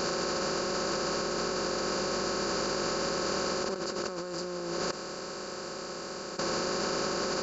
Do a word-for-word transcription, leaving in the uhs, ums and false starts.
котика возьму